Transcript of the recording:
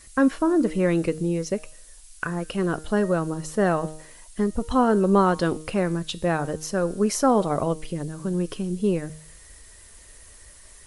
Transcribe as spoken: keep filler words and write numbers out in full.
I'm fond of hearing good music. I cannot play well myself, and Papa and Mamma don't care much about it, so we sold our old piano when we came here.